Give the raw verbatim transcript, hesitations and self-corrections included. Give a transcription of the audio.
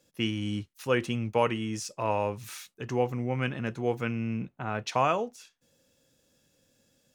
the floating bodies of a dwarven woman and a dwarven uh, child.